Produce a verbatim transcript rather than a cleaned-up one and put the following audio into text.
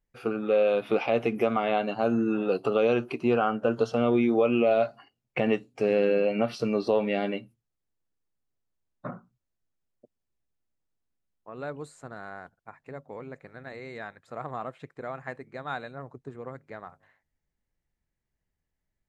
في ال- في حياة الجامعة، يعني هل اتغيرت كتير عن تالتة ثانوي ولا كانت آه، نفس النظام يعني؟ والله بص، انا احكي لك واقول لك ان انا ايه يعني بصراحه ما اعرفش كتير قوي عن حياه الجامعه، لان انا ما كنتش بروح الجامعه.